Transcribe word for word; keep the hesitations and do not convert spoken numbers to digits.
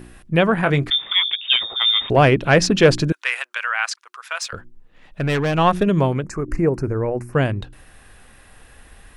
Never having light, I suggested that they had better ask the professor, and they ran off in a moment to appeal to their old friend.